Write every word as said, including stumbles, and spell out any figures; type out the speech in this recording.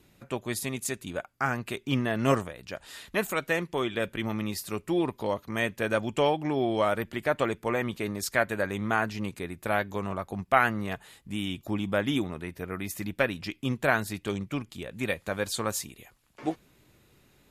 questa iniziativa anche in Norvegia. Nel frattempo il primo ministro turco Ahmet Davutoglu ha replicato alle polemiche innescate dalle immagini che ritraggono la compagna di Koulibaly, uno dei terroristi di Parigi, in transito in Turchia diretta verso la Siria.